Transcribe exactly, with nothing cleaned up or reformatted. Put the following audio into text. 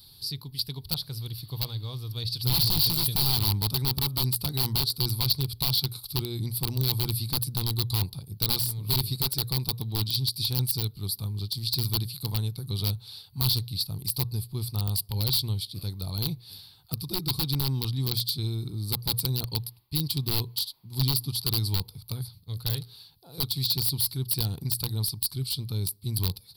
sobie kupić tego ptaszka zweryfikowanego za dwadzieścia cztery tysiące. No właśnie się zastanawiam, bo tak naprawdę Instagram Badge to jest właśnie ptaszek, który informuje o weryfikacji danego konta. I teraz no weryfikacja konta to było dziesięć tysięcy plus tam rzeczywiście zweryfikowanie tego, że masz jakiś tam istotny wpływ na społeczność i tak dalej. A tutaj dochodzi nam możliwość zapłacenia od pięć do dwudziestu czterech złotych, tak? Okej. Okay. Oczywiście subskrypcja Instagram Subscription to jest pięć złotych.